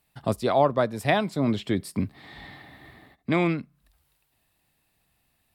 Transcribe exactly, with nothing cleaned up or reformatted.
als die Arbeit des Herrn zu unterstützen. Nun,